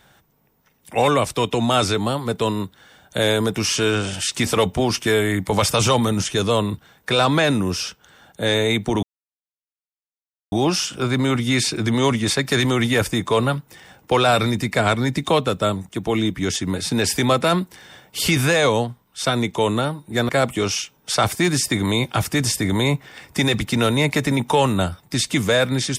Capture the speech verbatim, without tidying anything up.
Όλο αυτό το μάζεμα με, τον, ε, με τους ε, σκυθροπούς και υποβασταζόμενους σχεδόν κλαμμένους ε, υπουργούς δημιούργησε και δημιουργεί αυτή η εικόνα πολλά αρνητικά, αρνητικότατα και πολύ πιο συναισθήματα. Χυδαίο σαν εικόνα για να κάποιος σε αυτή τη στιγμή, αυτή τη στιγμή την επικοινωνία και την εικόνα της κυβέρνησης,